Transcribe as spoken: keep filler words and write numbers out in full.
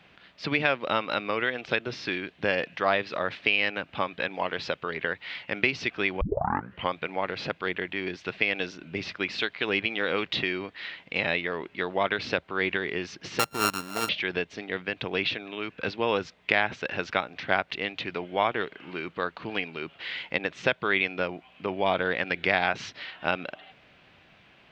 So we have um, a motor inside the suit that drives our fan, pump, and water separator. And basically what pump and water separator do is the fan is basically circulating your O two, and your, your water separator is separating moisture that's in your ventilation loop, as well as gas that has gotten trapped into the water loop or cooling loop. And it's separating the, the water and the gas um,